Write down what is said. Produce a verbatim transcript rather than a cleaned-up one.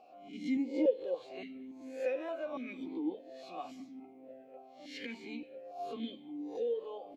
一日を通して様々なことをします。しかし、その行動、